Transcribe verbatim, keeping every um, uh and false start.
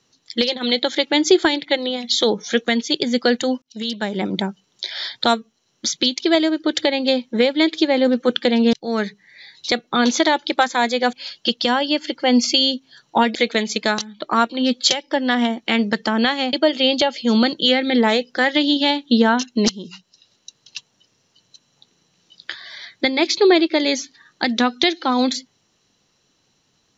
लेकिन हमने तो फ्रीक्वेंसी फाइंड करनी है, सो frequency is equal to we by lambda. तो आप स्पीड की वैल्यू भी पुट करेंगे, वेवलेंथ की वैल्यू भी पुट करेंगे, और जब आंसर आपके पास आ जाएगा कि क्या ये फ्रीक्वेंसी और फ्रीक्वेंसी का, तो आपने ये चेक करना है एंड बताना है table range of human ear में लाई कर रही है या नहीं। The next numerical is a doctor counts